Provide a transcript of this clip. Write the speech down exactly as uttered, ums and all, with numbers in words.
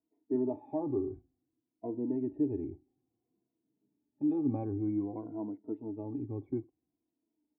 They were the harbor of the negativity. And it doesn't matter who you are, how much personal development you go through.